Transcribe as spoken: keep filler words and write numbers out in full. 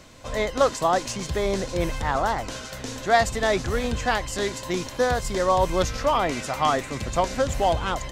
It looks like she's been in L A. Dressed in a green tracksuit, the thirty-year-old was trying to hide from photographers while out